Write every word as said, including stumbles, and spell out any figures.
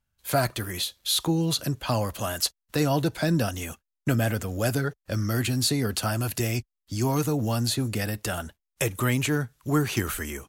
Factories, schools, and power plants, they all depend on you. No matter the weather, emergency, or time of day, you're the ones who get it done. At Grainger, we're here for you